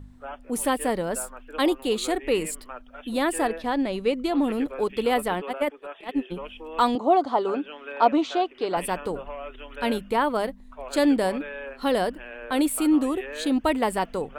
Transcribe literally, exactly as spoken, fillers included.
उसाचा रस आणि केशर पेस्ट यांसारख्या नैवेद्य म्हणून ओतल्या जाणाऱ्या द्रव्यांनी आंघोळ घालून अभिषेक केला जातो आणि त्यावर चंदन, हळद आणि सिंदूर शिंपडला जातो.